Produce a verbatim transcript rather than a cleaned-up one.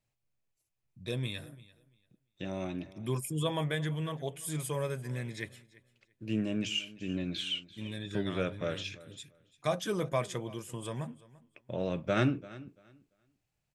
Değil mi ya? Yani Dursun Zaman bence bundan otuz yıl sonra da dinlenecek. dinlenir, dinlenir. Çok Dinlenecek güzel abi, parça. dinlenecek. Kaç yıllık parça bu Dursun Zaman? Valla ben